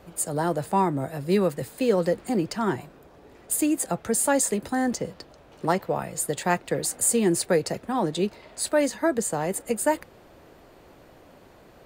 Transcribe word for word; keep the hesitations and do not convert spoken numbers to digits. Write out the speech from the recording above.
Seeds allow the farmer a view of the field at any time. Seeds are precisely planted. Likewise, the tractor's See and Spray technology sprays herbicides exactly